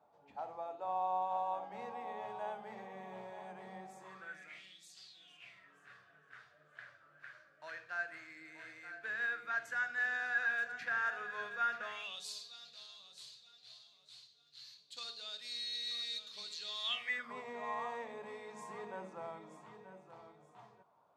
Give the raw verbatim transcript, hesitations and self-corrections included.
کربلا میری نمیری سینه آی غریب وطنت کرب و بلاست تو داری کجا میمیری سینه زن